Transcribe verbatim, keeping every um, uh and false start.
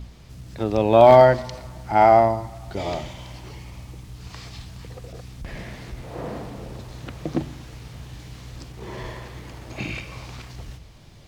to the Lord our God.